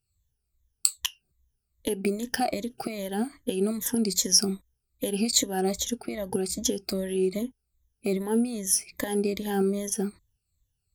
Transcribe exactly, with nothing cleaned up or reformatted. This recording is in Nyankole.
Ebinika erikwera eine omufundikizo eriho ekibara kirikwiragura kigyetoreire erimu amaizi kandi eri aha meeza.